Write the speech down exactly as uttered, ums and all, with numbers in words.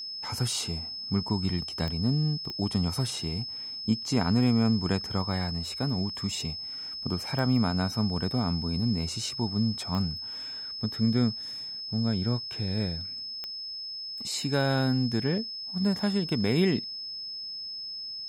다섯 시에 물고기를 기다리는 또 오전 여섯 시에 익지 않으려면 물에 들어가야 하는 시간 오후 두 시 또 사람이 많아서 모래도 안 보이는 네 시 십오 분 전 뭐 등등 뭔가 이렇게 시간들을 근데 사실 이렇게 매일